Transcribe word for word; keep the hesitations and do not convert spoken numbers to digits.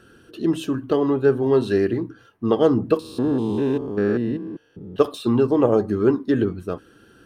imsulta n udabu azzayri nɣan ddeqs ddeqs-nniḍen ɛeggben i lebda.